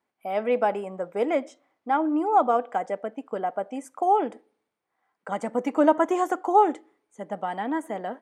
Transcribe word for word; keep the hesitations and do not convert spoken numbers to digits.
Everybody in the village now knew about Gajapati Kulapati's cold. "Gajapati Kulapati has a cold," said the banana seller.